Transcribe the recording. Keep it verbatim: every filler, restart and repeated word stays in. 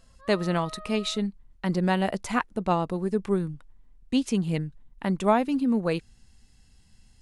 There was an altercation, and Amela attacked the barber with a broom, beating him and driving him away